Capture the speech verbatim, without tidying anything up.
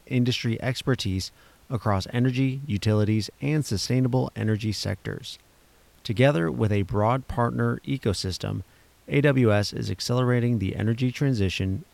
industry expertise across energy, utilities, and sustainable energy sectors. Together with a broad partner ecosystem, A W S is accelerating the energy transition